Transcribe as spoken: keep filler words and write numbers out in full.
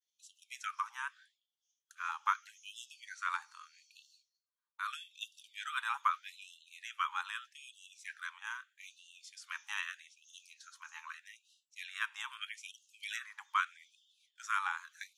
Mungkin contohnya uh, Pak B I ini tidak salah itu. Lalu I-nya adalah Pak B I. Jadi Pak Bahlil itu di Instagramnya, ini sosmednya ya, di sini sosmed yang lainnya. Saya lihat dia menggunakan I kembali di depan, itu salah.